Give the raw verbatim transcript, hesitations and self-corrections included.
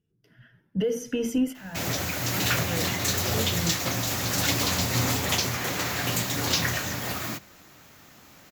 This species has